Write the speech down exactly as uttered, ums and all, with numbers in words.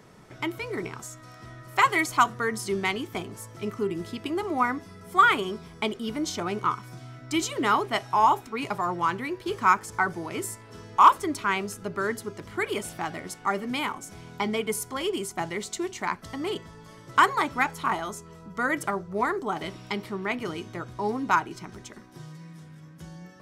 and fingernails. Feathers help birds do many things, including keeping them warm, flying, and even showing off. Did you know that all three of our wandering peacocks are boys? Oftentimes, the birds with the prettiest feathers are the males, and they display these feathers to attract a mate. Unlike reptiles, birds are warm-blooded and can regulate their own body temperature.